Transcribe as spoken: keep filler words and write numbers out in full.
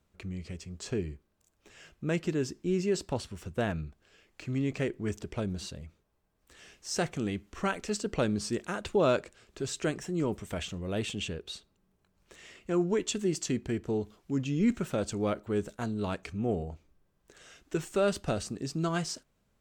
communicating to. Make it as easy as possible for them. Communicate with diplomacy. Secondly, practice diplomacy at work to strengthen your professional relationships. You know, which of these two people would you prefer to work with and like more? The first person is nice